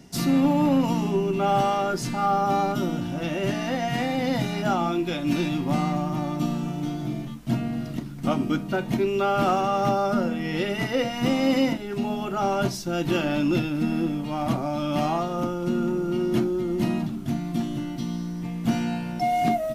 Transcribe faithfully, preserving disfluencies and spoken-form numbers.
सूना सा है आंगनवा, अब तक ना आए मोरा सजनवा।